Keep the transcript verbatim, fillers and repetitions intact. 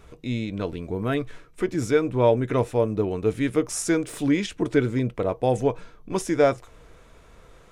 e, na língua-mãe, foi dizendo ao microfone da Onda Viva que se sente feliz por ter vindo para a Póvoa, uma cidade